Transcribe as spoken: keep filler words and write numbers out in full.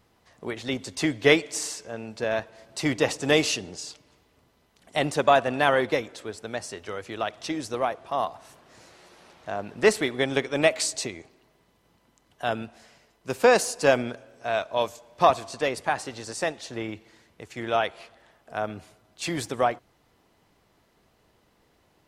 which lead to two gates and uh, two destinations. Enter by the narrow gate was the message, or if you like, choose the right path. Um, this week we're going to look at the next two. Um, the first um, uh, of part of today's passage is essentially, if you like, um, choose the right